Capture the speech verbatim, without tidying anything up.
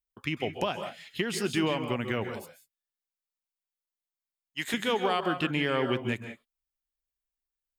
people. But here's the duo I'm going to go with. You could go Robert De Niro with Nick